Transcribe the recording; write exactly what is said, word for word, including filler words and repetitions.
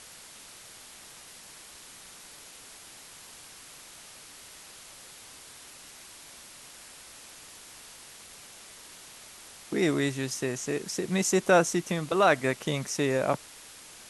Oui, oui, je sais. C'est, c'est- mais c'est un- c'est une blague, King. C'est,